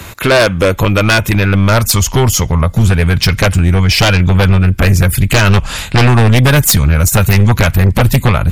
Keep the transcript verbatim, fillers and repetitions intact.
club condannati nel marzo scorso con l'accusa di aver cercato di rovesciare il governo del paese africano. La loro liberazione era stata invocata in particolare